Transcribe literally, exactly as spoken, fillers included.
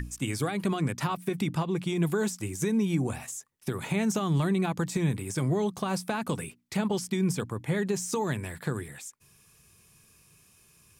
is ranked among the top fifty public universities in the U S Through hands-on learning opportunities and world-class faculty, Temple students are prepared to soar in their careers.